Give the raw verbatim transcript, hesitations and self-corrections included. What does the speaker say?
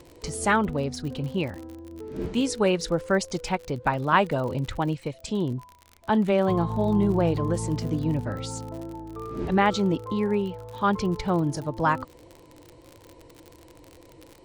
to sound waves we can hear. These waves were first detected by LIGO in twenty fifteen, unveiling a whole new way to listen to the universe. Imagine the eerie, haunting tones of a black